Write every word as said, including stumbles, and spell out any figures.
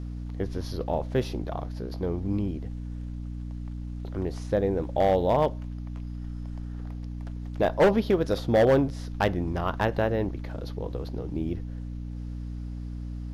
because this is all fishing docks, so there's no need. I'm just setting them all up. Now over here with the small ones, I did not add that in because, well, there was no need.